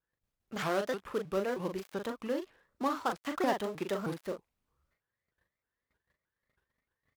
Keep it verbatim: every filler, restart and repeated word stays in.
ভাৰতত ফুটবলৰ ভৱিষ্যতক লৈ মই সঁচাকৈ আতংকিত হৈছোঁ।